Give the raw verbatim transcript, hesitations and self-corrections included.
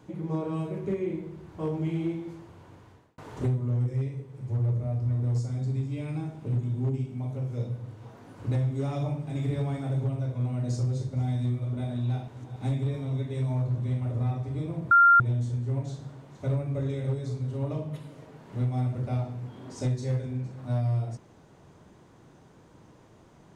പ്രിയമുള്ളവരെ, ഇപ്പോൾ പ്രാർത്ഥനയുടെ അവസാനിച്ചിരിക്കുകയാണ്. ഒരിക്കൽ കൂടി മക്കൾക്ക് വിവാഹം അനുഗ്രഹമായി നടക്കുവാൻ തക്കണം വേണ്ടി സർവശക്തനായ ദൈവം തമ്പുരാൻ എല്ലാ അനുഗ്രഹം നൽകട്ടെ എന്ന് ഓർമ്മയായിട്ട് പ്രാർത്ഥിക്കുന്നു. സെന്റ് ജോൺസ് കരുവൻപള്ളിയുടെ വയെ സംബന്ധിച്ചോളം ബഹുമാനപ്പെട്ട സൈച്ചേട്ടൻ